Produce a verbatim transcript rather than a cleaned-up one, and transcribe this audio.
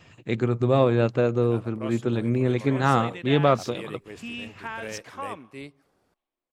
एक रुतबा हो जाता है तो फिर बुरी तो लगनी है, लेकिन हाँ ये बात तो है मतलब।